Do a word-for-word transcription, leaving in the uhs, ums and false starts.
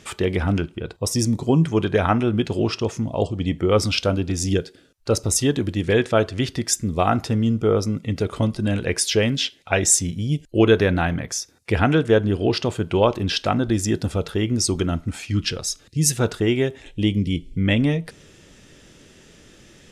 auf der gehandelt wird. Aus diesem Grund wurde der Handel mit Rohstoffen auch über die Börsen standardisiert. Das passiert über die weltweit wichtigsten Warenterminbörsen Intercontinental Exchange, I C E, oder der NYMEX. Gehandelt werden die Rohstoffe dort in standardisierten Verträgen, sogenannten Futures. Diese Verträge legen die Menge